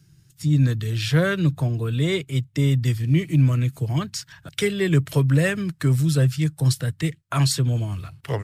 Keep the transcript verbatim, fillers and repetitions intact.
des jeunes Congolais était devenue une monnaie courante. Quel est le problème que vous aviez constaté en ce moment-là?